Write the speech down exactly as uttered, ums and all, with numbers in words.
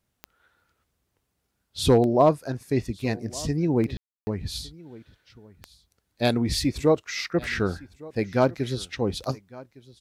So love and faith again so insinuate choice. Insinuate choice. And we see throughout Scripture that God gives us choice.